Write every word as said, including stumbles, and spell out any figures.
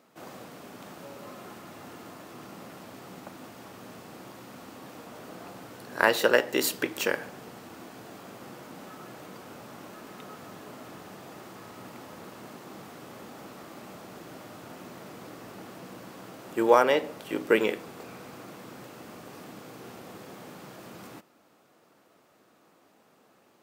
I select this picture. You want it, you bring it.